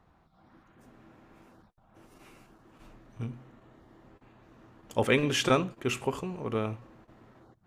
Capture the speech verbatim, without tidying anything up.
Hm. Auf Englisch dann gesprochen oder?